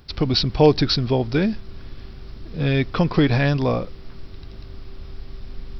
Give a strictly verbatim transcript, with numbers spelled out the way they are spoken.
There's probably some politics involved there. Uh, concrete handler.